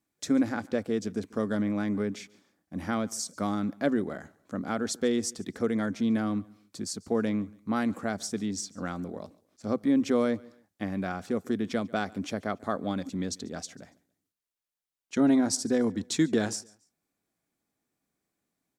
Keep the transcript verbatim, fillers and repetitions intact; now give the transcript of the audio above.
two and a half decades of this programming language and how it's gone everywhere, from outer space to decoding our genome to supporting Minecraft cities around the world. So I hope you enjoy, and uh, feel free to jump back and check out part one if you missed it yesterday. Joining us today will be two guests.